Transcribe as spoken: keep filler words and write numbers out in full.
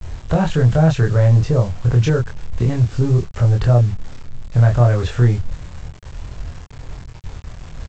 Faster and faster it ran until, with a jerk, the end flew from the tub, and I thought I was free.